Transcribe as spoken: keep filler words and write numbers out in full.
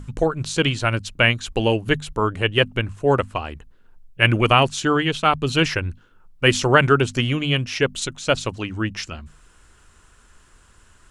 Important cities on its banks below Vicksburg had yet been fortified, and without serious opposition, they surrendered as the Union ships successively reached them.